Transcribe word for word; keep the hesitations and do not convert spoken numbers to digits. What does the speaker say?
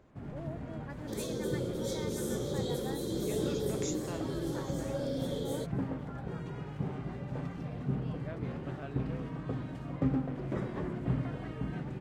Я тоже так считаю.